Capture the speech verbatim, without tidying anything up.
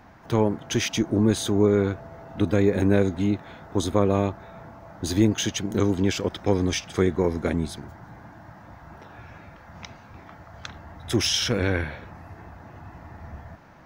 To czyści umysł, dodaje energii, pozwala zwiększyć również odporność Twojego organizmu. Cóż,